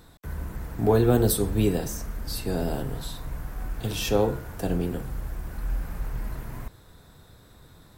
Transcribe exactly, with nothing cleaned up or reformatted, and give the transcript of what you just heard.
Vuelvan a sus vidas, ciudadanos. El show terminó.